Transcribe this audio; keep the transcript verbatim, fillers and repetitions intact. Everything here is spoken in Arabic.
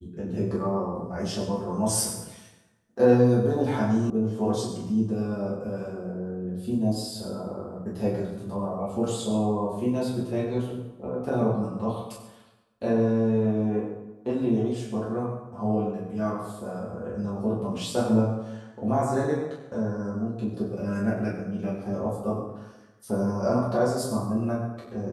الهجرة، العيشة بره مصر، آه، بين الحنين، بين الفرص الجديدة. آه، في ناس آه، بتهاجر تدور على فرصة، في ناس بتهاجر آه، تهرب من ضغط. آه، اللي يعيش بره هو اللي بيعرف آه، إن الغربة مش سهلة، ومع ذلك آه، ممكن تبقى نقلة جميلة لحياة أفضل. فأنا كنت عايز أسمع منك